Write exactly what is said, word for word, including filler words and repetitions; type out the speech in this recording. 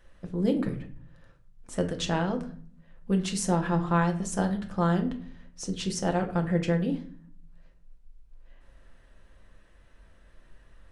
"I've lingered," said the child, when she saw how high the sun had climbed since she set out on her journey.